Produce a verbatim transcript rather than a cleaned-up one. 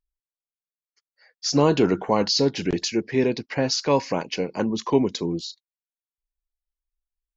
Snyder required surgery to repair a depressed skull fracture and was comatose.